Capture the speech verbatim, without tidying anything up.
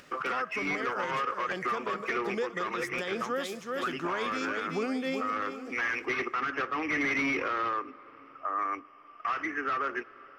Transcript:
Apart from marriage, incumbent commitment is dangerous, degrading, wounding. मैं उनको ये बताना चाहता हूँ कि मेरी आधी से ज़्यादा